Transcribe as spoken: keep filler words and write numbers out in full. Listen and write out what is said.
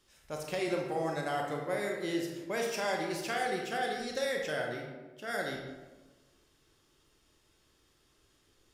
That's Caelan Bourne and Arco. Where is, where's Charlie? Is Charlie, Charlie, are you there, Charlie? Charlie?